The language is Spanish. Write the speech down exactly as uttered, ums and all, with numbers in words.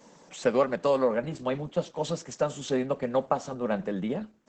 se duerme todo el organismo. Hay muchas cosas que están sucediendo que no pasan durante el día